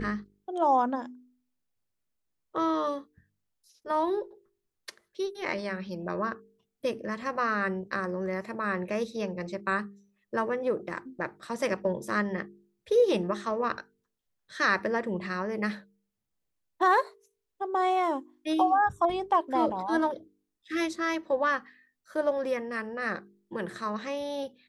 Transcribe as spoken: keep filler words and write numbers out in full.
คะมันร้อนอ่ะเออแล้วพี่อะอยากเห็นแบบว่าเด็กรัฐบาลอ่าโรงเรียนรัฐบาลใกล้เคียงกันใช่ปะแล้ววันหยุดอะแบบเขาใส่กระโปรงสั้นอะพี่เห็นว่าเขาอะขาเป็นรอยถุงเท้าเลยนะฮะทำไมอ่ะจริงเพราะว่าเขายืนตากแดคือดเหรอคือโรงใช่ใช่เพราะว่าคือโรงเรียนนั้นน่ะเหมือนเขาให้